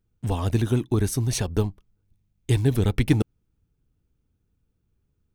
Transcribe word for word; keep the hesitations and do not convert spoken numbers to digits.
വാതിലുകൾ ഉരസുന്ന ശബ്ദം എന്നെ വിറപ്പിക്കുന്നു.